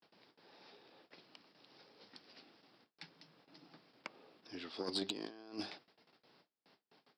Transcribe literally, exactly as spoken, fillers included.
There's your floods again.